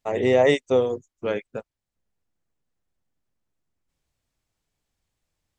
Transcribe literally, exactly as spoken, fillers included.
AI तो पूरा एकदम।